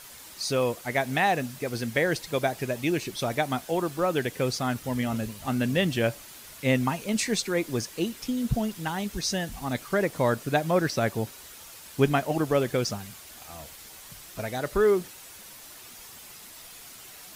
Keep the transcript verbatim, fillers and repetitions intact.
So I got mad and I was embarrassed to go back to that dealership. So I got my older brother to co-sign for me on the on the Ninja, and my interest rate was eighteen point nine percent on a credit card for that motorcycle with my older brother co-signing. Wow. But I got approved.